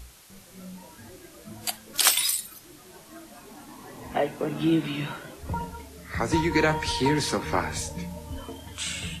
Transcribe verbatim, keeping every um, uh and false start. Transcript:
I forgive you. How did you get up here so fast?